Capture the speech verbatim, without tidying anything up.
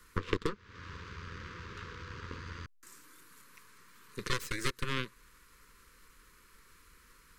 Donc là c'est exactement